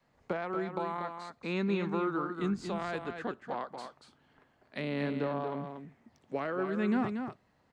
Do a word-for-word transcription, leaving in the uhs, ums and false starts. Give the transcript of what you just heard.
battery box and the inverter inside the truck box, and um, wire everything up.